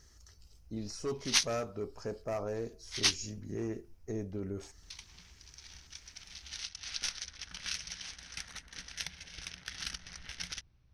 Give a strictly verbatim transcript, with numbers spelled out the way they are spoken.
Il s'occupa de préparer ce gibier et de le faire.